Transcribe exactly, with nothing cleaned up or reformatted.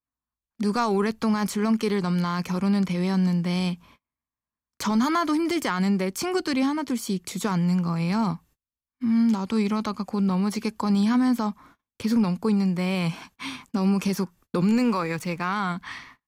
누가 오랫동안 줄넘기를 넘나 결혼은 대회였는데 전 하나도 힘들지 않은데 친구들이 하나둘씩 주저앉는 거예요. 음, 나도 이러다가 곧 넘어지겠거니 하면서 계속 넘고 있는데 너무 계속 넘는 거예요, 제가.